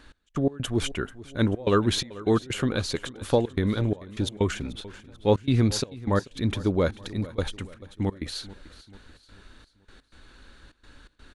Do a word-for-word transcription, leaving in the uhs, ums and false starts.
towards Worcester, and Waller received orders from Essex to follow him and watch his motions, while he himself marched into the west in quest of Prince Maurice.